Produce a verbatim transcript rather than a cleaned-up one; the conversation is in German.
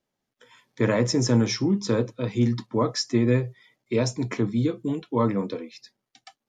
Bereits in seiner Schulzeit erhielt Borgstede ersten Klavier- und Orgelunterricht.